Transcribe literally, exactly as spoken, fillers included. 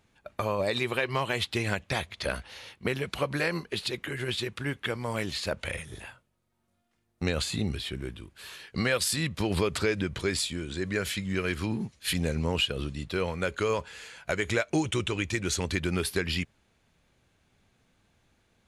Oh, elle est vraiment restée intacte. Hein. Mais le problème, c'est que je ne sais plus comment elle s'appelle. Merci, monsieur Ledoux. Merci pour votre aide précieuse. Eh bien, figurez-vous, finalement, chers auditeurs, en accord avec la Haute Autorité de Santé de Nostalgie,